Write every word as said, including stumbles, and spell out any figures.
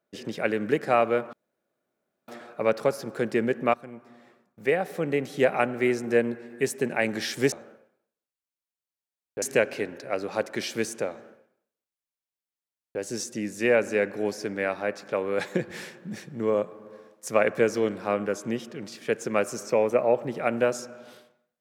ich nicht alle im Blick habe, aber trotzdem könnt ihr mitmachen. Wer von den hier Anwesenden ist denn ein Geschwister? Geschwisterkind, also hat Geschwister. Das ist die sehr, sehr große Mehrheit. Ich glaube, nur zwei Personen haben das nicht und ich schätze mal, es ist zu Hause auch nicht anders.